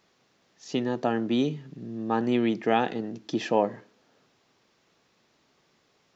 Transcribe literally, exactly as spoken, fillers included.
Sinnathamby Manindra and Kishore